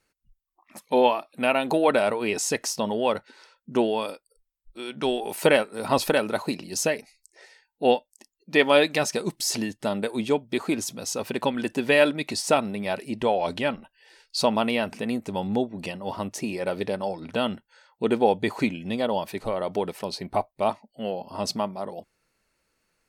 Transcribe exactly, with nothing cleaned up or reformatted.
Och när han går där och är sexton år, då, då föräldrar, hans föräldrar skiljer sig. Och det var ganska uppslitande och jobbig skilsmässa, för det kom lite väl mycket sanningar i dagen som han egentligen inte var mogen att hantera vid den åldern. Och det var beskyllningar då han fick höra både från sin pappa och hans mamma då.